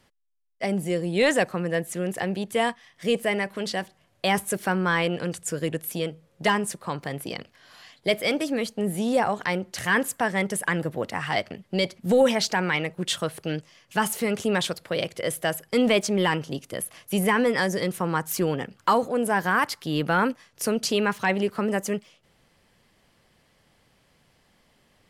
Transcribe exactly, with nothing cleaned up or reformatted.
Ein seriöser Kompensationsanbieter rät seiner Kundschaft, erst zu vermeiden und zu reduzieren, dann zu kompensieren. Letztendlich möchten Sie ja auch ein transparentes Angebot erhalten. Mit woher stammen meine Gutschriften? Was für ein Klimaschutzprojekt ist das? In welchem Land liegt es? Sie sammeln also Informationen. Auch unser Ratgeber zum Thema freiwillige Kompensation